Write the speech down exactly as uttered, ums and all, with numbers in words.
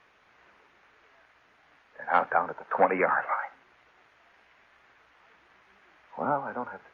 They're now down at the twenty-yard line. Well, I don't have to